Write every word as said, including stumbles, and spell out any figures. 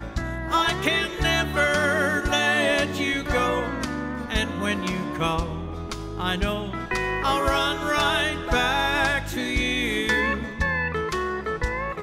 I can never let you go, and when you call, I know I'll run right back to you.